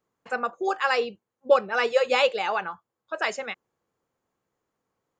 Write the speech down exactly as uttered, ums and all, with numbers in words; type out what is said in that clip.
จะมาพูดอะไรบ่นอะไรเยอะแยะอีกแล้วอะเนาะเข้าใจใช่ไหม